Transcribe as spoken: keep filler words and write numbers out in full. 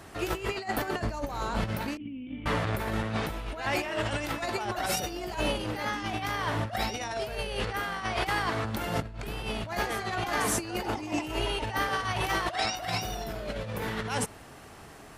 Hindi nila ito nagawa. Kaya, ano yung pwede mag-steal ang Naya! Kaya! Kaya! Pwede sila mag-steal, Billy! Kaya!